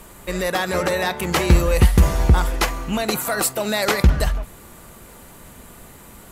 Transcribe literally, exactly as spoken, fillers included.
And that I know that I can be with. Uh, money first on that Richter.